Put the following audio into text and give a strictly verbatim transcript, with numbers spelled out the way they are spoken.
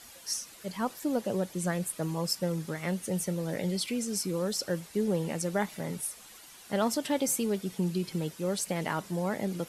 It helps to look at what designs the most known brands in similar industries as yours are doing as a reference, and also try to see what you can do to make yours stand out more and look